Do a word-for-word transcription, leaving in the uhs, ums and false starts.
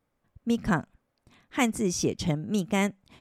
みかん，汉字写成蜜柑，